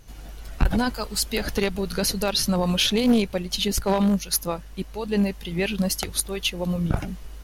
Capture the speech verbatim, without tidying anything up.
Однако успех требует государственного мышления и политического мужества и подлинной приверженности устойчивому миру.